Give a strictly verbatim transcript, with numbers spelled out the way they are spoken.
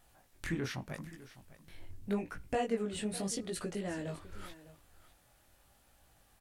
puis le champagne. Donc pas d'évolution sensible de ce côté-là alors ?